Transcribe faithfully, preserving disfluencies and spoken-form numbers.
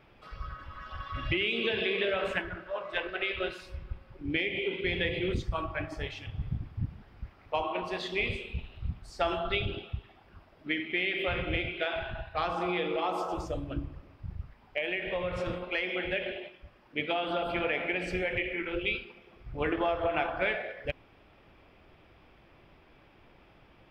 Being the leader of Central Court, Germany was made to pay the huge compensation. Compensation is something we pay for make, causing a loss to someone. Allied powers claimed that because of your aggressive attitude only, World War One occurred.